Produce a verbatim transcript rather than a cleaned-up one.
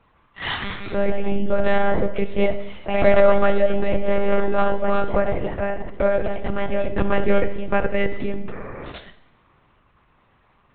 Soy ignorado que sea, pero mayormente lo hago acuarelas, pero la mayor, la mayor parte del tiempo.